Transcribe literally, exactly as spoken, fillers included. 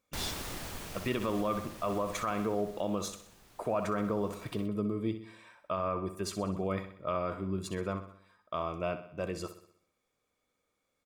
a bit of a love, a love triangle, almost quadrangle at the beginning of the movie uh, with this one boy uh, who lives near them. Uh, that that is a